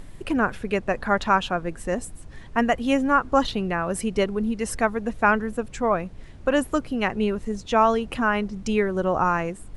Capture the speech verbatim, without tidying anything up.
He cannot forget that Kartashov exists, and that he is not blushing now as he did when he discovered the founders of Troy, but is looking at me with his jolly, kind, dear little eyes.